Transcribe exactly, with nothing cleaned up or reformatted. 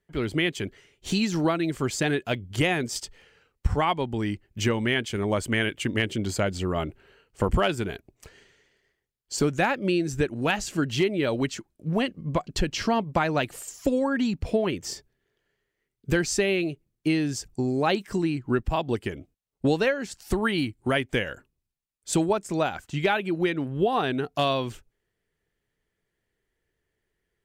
Manchin. He's running for Senate against probably Joe Manchin, unless Manchin decides to run for president. So that means that West Virginia, which went to Trump by like forty points, they're saying is likely Republican. Well, there's three right there. So what's left? You got to win one of